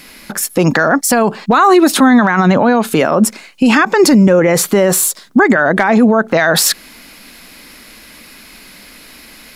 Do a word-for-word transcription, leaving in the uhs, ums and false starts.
thinker. So while he was touring around on the oil fields, he happened to notice this rigger, a guy who worked there,